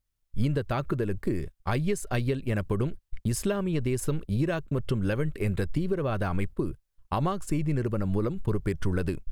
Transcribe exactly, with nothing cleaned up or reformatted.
இந்த தாக்குதலுக்கு ஐஎஸ்ஐஎல் எனப்படும் இஸ்லாமிய தேசம் ஈராக் மற்றும் லெவன்ட் என்ற தீவிரவாத அமைப்பு அமாக் செய்தி நிறுவனம் மூலம் பொறுப்பேற்றுள்ளது.